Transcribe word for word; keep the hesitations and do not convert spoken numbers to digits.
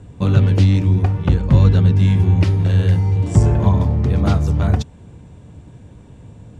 عالم بیرو یه آدم دیوونه، یه مغز پنج